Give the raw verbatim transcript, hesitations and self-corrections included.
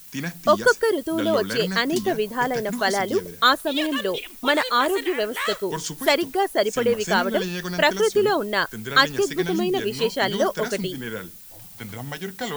ఒక్కొక్క ఋతువులో వచ్చే అనేక విధాలైన ఫలాలు ఆ సమయంలో మన ఆరోగ్య వ్యవస్థకు సరిగ్గా సరిపడేవి కావడం ప్రకృతిలో ఉన్న అత్యద్భుతమైన విశేషాల్లో ఒకటి.